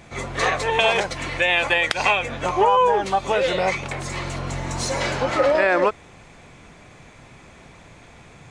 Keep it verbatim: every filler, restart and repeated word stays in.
Damn, thanks, dog. No problem, man. My pleasure, man. Damn, look.